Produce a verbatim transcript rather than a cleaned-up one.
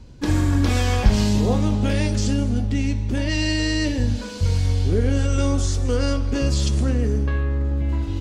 On the banks of the deep end, where I lost my best friend.